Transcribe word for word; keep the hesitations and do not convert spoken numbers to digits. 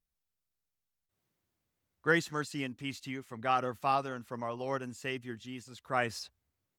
Grace, mercy, and peace to you from God our Father and from our Lord and Savior Jesus Christ.